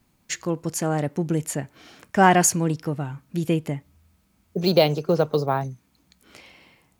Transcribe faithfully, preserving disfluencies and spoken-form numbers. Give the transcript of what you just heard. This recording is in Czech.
škol po celé republice. Klára Smolíková, vítejte. Dobrý den, děkuji za pozvání.